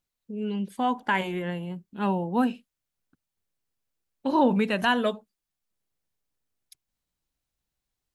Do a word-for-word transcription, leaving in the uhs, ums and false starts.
อืมฟอกไตอะไรเงี้ยโอ้โว้ยโอ้โหมีแต่ด้านลบ